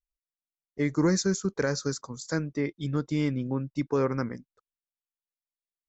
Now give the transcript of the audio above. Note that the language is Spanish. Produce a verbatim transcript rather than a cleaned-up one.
El grueso de su trazo es constante y no tiene ningún tipo de ornamento.